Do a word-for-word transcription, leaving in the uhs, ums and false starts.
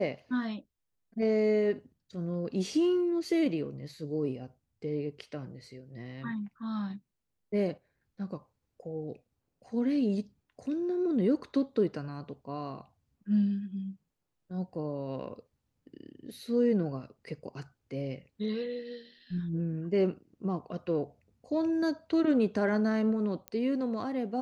はい。で、その遺品の整理をね、すごいやってきたんですよね。はい。はい。で、なんかこう、これい、こんなものよく取っといたなとか、うん。なんか、そういうのが結構あって、ええ。うん、で、まあ、あと、こんな取るに足らないものっていうのもあれば、